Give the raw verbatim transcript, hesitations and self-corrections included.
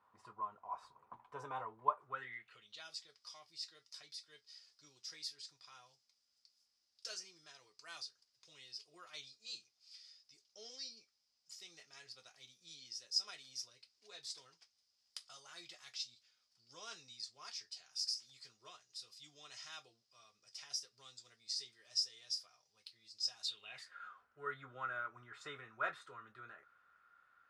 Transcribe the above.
needs to run awesomely. Doesn't matter what, whether you're coding JavaScript, CoffeeScript, TypeScript, Google Tracers compile. Doesn't even matter what browser. The point is, or I D E. The only thing that matters about the I D E is that some I D Es, like WebStorm, allow you to actually run these watcher tasks that you can run. So if you want to have a, um, a task that runs whenever you save your S A S file, like you're using Sass or Less, or you want to, when you're saving in WebStorm and doing that